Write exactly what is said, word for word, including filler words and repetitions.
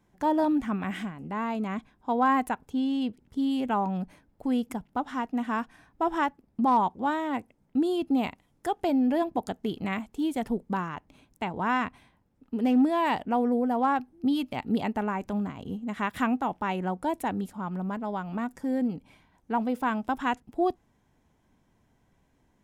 ก็เริ่มทำอาหารได้นะเพราะว่าจากที่พี่ลองคุยกับป้าพัดนะคะป้าพัดบอกว่ามีดเนี่ยก็เป็นเรื่องปกตินะที่จะถูกบาดแต่ว่าในเมื่อเรารู้แล้วว่ามีดเนี่ยมีอันตรายตรงไหนนะคะครั้งต่อไปเราก็จะมีความระมัดระวังมากขึ้นลองไปฟังป้าพัดพูด